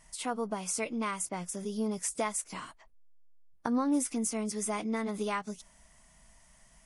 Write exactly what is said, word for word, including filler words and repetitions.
troubled by certain aspects of the Unix desktop. Among his concerns was that none of the applications